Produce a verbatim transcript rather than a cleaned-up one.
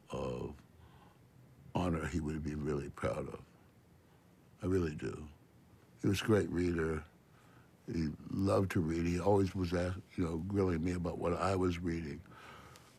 of honor he would be really proud of. I really do. He was a great reader. He loved to read. He always was, asked, you know, grilling me about what I was reading.